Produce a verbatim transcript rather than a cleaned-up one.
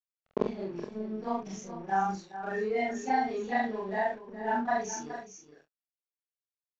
Entonces, en la supervivencia debían lograr un gran parecido.